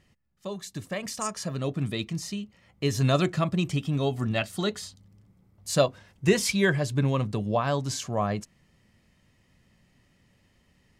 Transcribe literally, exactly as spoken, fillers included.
Folks, do FANG stocks have an open vacancy? Is another company taking over Netflix? So this year has been one of the wildest rides.